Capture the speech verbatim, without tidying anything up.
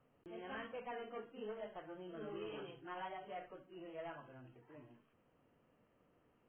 Mia madre cade il cortile, è stato Nino, ma la piace al cortile, gli avevamo per non si prende.